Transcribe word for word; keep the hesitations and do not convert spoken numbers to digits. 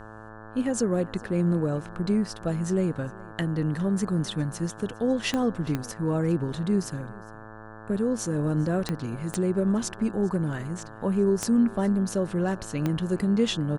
He has a right to claim the wealth produced by his labour, and in consequence to insist that all shall produce who are able to do so. But also, undoubtedly, his labour must be organised, or he will soon find himself relapsing into the condition of